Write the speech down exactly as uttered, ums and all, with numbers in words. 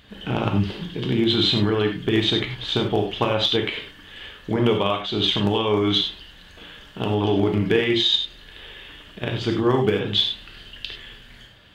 Um, it uses some really basic, simple plastic window boxes from Lowe's on a little wooden base as the grow beds.